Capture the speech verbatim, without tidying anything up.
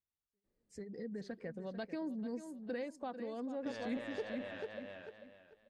Cê- Deixa quieto. eu vou- Daqui uns, uns três quatro anos eu assisti. É, é, é, é.